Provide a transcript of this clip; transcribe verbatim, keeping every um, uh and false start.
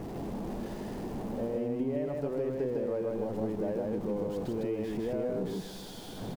Uh, in the end of the race, the rider was redirected because two days here